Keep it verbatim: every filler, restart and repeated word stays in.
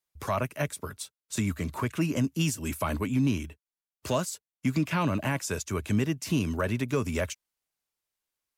product experts, so you can quickly and easily find what you need. Plus, you can count on access to a committed team ready to go the extra.